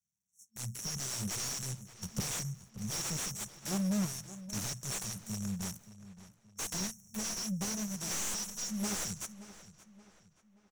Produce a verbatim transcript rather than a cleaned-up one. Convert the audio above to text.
including anxiety, depression, relationships, and more to help us start feeling better. Start feeling better with a simple message.